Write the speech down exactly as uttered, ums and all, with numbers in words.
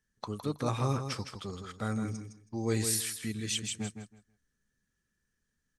Burada daha çoktu. Ben bu Oasis Birleşmiş mi?